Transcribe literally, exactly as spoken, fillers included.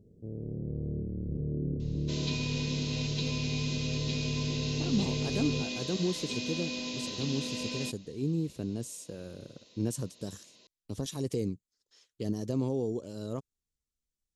لا ما هو ادام ادام وصلت لكده، بص ادام وصلت لكده صدقيني، فالناس آه، الناس هتتدخل، ما فيهاش حل تاني. يعني ادام هو آه،